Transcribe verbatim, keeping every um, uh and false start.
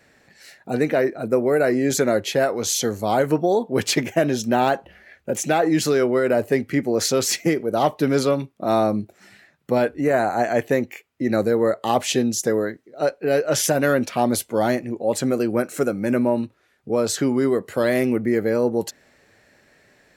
I think I the word I used in our chat was survivable, which again is not, that's not usually a word I think people associate with optimism. Um, but yeah, I, I think, you know, there were options. There were a, a center in Thomas Bryant, who ultimately went for the minimum, was who we were praying would be available to